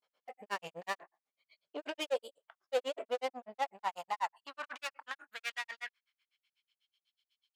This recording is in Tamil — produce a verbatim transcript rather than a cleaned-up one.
நான் என்ன? இவருடைய பெயர் விலங்குங்க நான் என்ன? இவருடைய குலம் வேளாளர்.